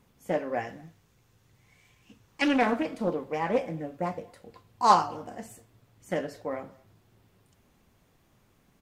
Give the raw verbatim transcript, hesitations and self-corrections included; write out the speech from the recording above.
said a wren. And an elephant told a rabbit, and the rabbit told all of us, said a squirrel.